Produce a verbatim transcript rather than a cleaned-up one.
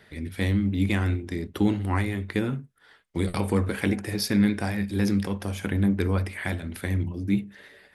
يعني فاهم، بيجي عند تون معين كده ويأفور، بيخليك تحس ان انت عاي- لازم تقطع شرايينك دلوقتي حالا، فاهم قصدي؟